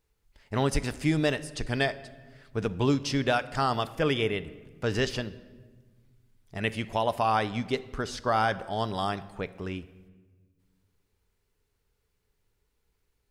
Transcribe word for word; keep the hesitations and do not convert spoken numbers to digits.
It only takes a few minutes to connect with a Blue Chew dot com affiliated physician. And if you qualify, you get prescribed online quickly.